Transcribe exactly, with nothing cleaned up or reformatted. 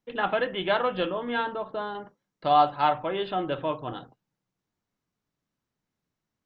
یک نفر دیگر را جلو میانداختند تا از حرفهایشان دفاع کند.